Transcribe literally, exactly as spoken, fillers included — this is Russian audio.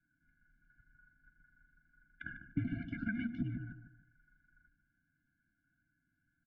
Хомяки.